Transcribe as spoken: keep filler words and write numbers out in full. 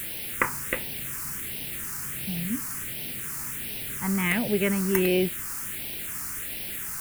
Okay. And now we're going to use